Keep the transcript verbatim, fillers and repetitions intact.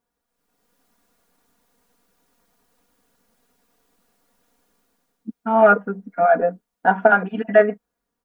Nossa senhora, a família deve.